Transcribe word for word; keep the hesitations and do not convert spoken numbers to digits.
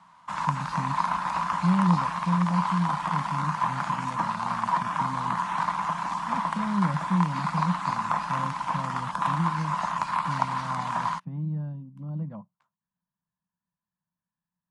feia e não é legal.